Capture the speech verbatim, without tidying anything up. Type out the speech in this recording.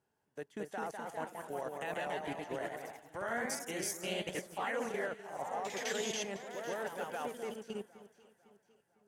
The two thousand twenty-four M L B Draft. Burns is in his final year of arbitration, worth about fifteen